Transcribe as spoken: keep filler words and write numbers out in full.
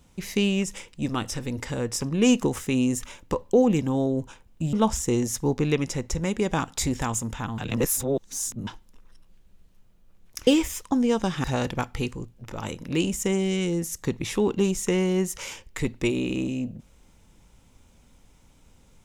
fees, you might have incurred some legal fees, but all in all, losses will be limited to maybe about two thousand pounds. If, on the other hand, heard about people buying leases, could be short leases, could be